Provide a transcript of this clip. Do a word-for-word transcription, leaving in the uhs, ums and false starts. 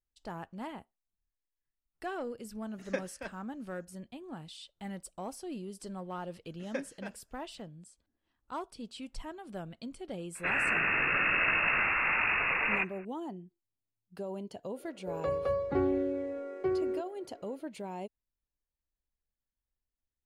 dot net. Go is one of the most common verbs in English, and it's also used in a lot of idioms and expressions. I'll teach you ten of them in today's lesson. Number one, go into overdrive. To go into overdrive,